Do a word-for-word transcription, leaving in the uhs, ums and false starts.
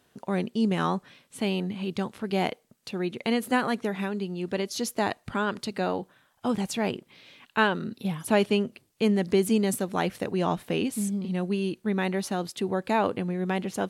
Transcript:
or an email saying, hey, don't forget to read your, and it's not like they're hounding you, but it's just that prompt to go, oh, that's right. Um, yeah. So I think in the busyness of life that we all face, mm-hmm. you know, we remind ourselves to work out and we remind ourselves